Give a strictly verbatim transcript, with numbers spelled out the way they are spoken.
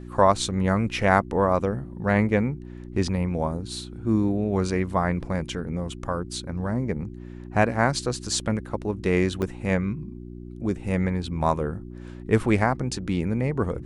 across some young chap or other, Rangan, his name was, who was a vine planter in those parts, and Rangan had asked us to spend a couple of days with him, with him and his mother, if we happened to be in the neighborhood.